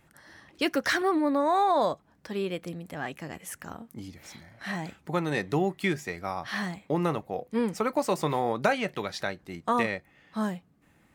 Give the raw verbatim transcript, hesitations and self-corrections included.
よく噛むものを取り入れてみてはいかがですか？いいですね、はい、僕のね同級生が女の子、はい、うん、それこそそのダイエットがしたいって言って、はい、